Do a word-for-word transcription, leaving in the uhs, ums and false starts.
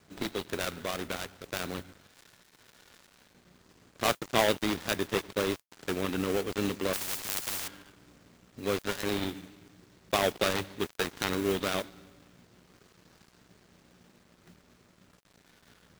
people could have the body back, the family. Toxicology had to take place. They wanted to know what was in the blood. Was there any foul play, which they kind of ruled out.